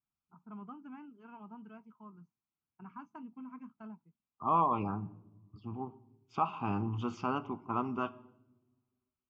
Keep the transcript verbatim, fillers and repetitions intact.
أصل رمضان زمان غير رمضان دلوقتي خالص. أنا حاسة إن كل حاجة اختلفت. اه يعني مظبوط، صح، يعني المسلسلات والكلام ده